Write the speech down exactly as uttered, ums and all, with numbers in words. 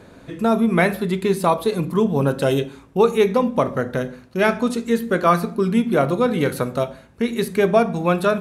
जितना भी men's physique के हिसाब से इम्प्रूव होना चाहिए वो एकदम परफेक्ट है। तो यहाँ कुछ इस प्रकार से कुलदीप यादव का रिएक्शन था। फिर इसके बाद भुवन चंद्र